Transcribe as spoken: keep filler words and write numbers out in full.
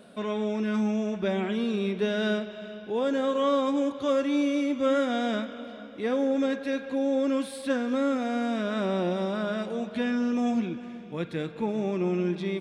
يرونه بعيدا ونراه قريبا يوم تكون السماء كالمهل وتكون الجبال